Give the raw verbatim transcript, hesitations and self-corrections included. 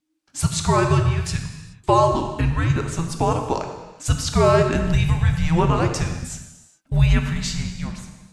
Subscribe on YouTube. Follow and rate us on Spotify. Subscribe and leave a review on iTunes. We appreciate your support.